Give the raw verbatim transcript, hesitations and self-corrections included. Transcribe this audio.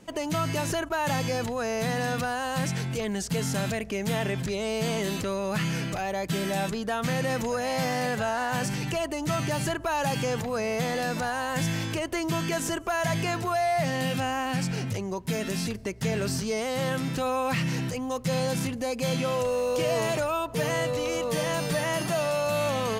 ¿Qué tengo que hacer para que vuelvas? Tienes que saber que me arrepiento para que la vida me devuelvas. ¿Qué tengo que hacer para que vuelvas? ¿Qué tengo que hacer para que vuelvas? Tengo que decirte que lo siento. Tengo que decirte que yo quiero pedirte perdón.